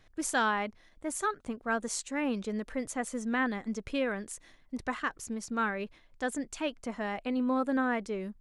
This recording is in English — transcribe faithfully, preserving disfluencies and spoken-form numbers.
Besides, there's something rather strange in the princess's manner and appearance, and perhaps Miss Murray doesn't take to her any more than I do.